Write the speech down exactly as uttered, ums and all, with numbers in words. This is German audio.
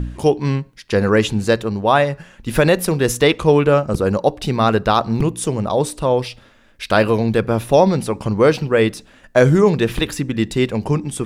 Gruppen, Generation Z und Y, die Vernetzung der Stakeholder, also eine optimale Datennutzung und Austausch, Steigerung der Performance und Conversion Rate, Erhöhung der Flexibilität und Kundenzufriedenheit